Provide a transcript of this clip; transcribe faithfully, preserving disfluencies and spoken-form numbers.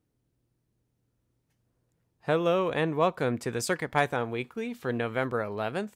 Hello and welcome to the CircuitPython Weekly for November eleventh,